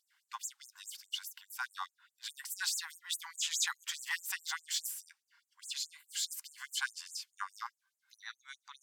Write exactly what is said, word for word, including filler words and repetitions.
To jest w tym wszystkim za to, że nie chcesz się wzmyślić, to musisz się uczyć więcej, że oni wszyscy. Musisz ich wszystkich wyprzedzić, prawda? Ja byłem bardzo